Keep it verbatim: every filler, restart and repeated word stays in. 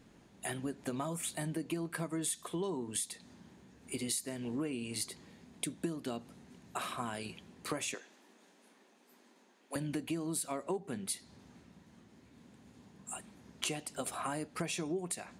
and with the mouth and the gill covers closed, it is then raised to build up a high pressure. When the gills are opened, a jet of high pressure water